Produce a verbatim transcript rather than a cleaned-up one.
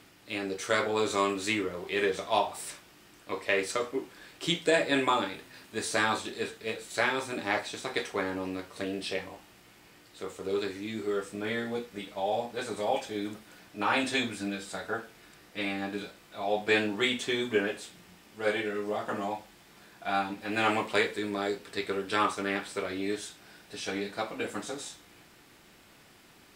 and the treble is on zero. It is off. Okay, so keep that in mind. This sounds, it, it sounds and acts just like a twin on the clean channel. So for those of you who are familiar with the all, this is all tube, nine tubes in this sucker, and it's all been retubed and it's ready to rock and roll. Um, and then I'm going to play it through my particular Johnson amps that I use to show you a couple differences.